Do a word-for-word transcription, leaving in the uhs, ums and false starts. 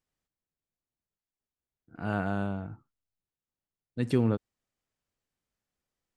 À, à, nói chung là